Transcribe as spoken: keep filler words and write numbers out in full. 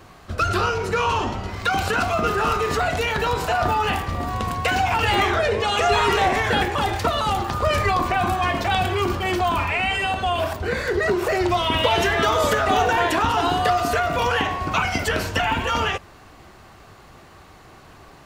The tongue's gone! Don't step on the tongue! It's right there! Don't step on it! Get out of here! Don't Get do out that! Of here! That's my tongue! Please don't step on my tongue! You feeble animal! You feeble animal! Butcher, don't step on that tongue! Don't step on it! Oh, you just stabbed on it!